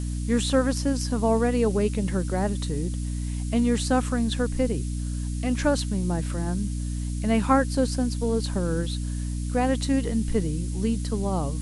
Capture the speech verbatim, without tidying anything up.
Your services have already awakened her gratitude, and your sufferings her pity. And trust me, my friend, in a heart so sensible as hers, gratitude and pity lead to love,